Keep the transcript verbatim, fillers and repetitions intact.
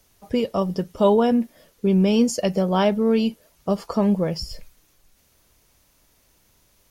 A copy of the poem remains at the Library of Congress.